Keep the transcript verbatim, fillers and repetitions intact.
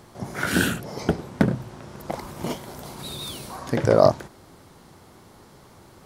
Take that off.